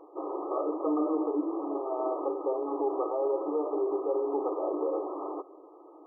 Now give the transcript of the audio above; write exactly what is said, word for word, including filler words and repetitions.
इस संबंध में सभी परीक्षाओं को बढ़ाया जाती है, अधिकारियों को बताया जाएगा।